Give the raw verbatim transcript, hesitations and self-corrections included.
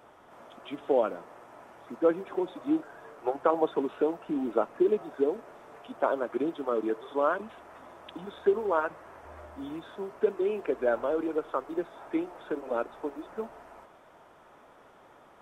de fora. Então a gente conseguiu montar uma solução que usa a televisão, que está na grande maioria dos lares, e o celular. E isso também, quer dizer, a maioria das famílias tem um celular disponível.